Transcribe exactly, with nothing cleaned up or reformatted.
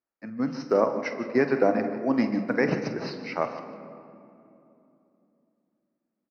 in Münster und studierte dann in Groningen Rechtswissenschaften.